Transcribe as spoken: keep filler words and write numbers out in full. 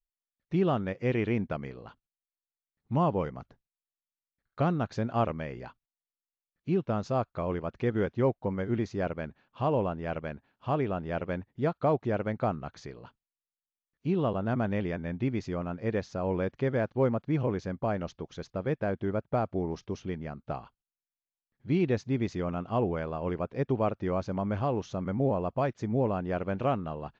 Tilanne eri rintamilla. Maavoimat. Kannaksen armeija. Iltaan saakka olivat kevyet joukkomme Ylisjärven, Halolanjärven, Halilanjärven ja Kaukjärven kannaksilla. Illalla nämä neljännen divisioonan edessä olleet keveät voimat vihollisen painostuksesta vetäytyivät pääpuolustuslinjan taa. Viides divisioonan alueella olivat etuvartioasemamme hallussamme muualla paitsi Muolaanjärven rannalla,